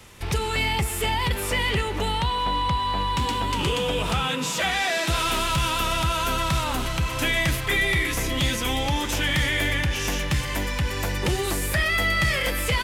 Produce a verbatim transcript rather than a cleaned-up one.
Tu jest serce любов. Луганщина, ти в пісні звучиш. У серця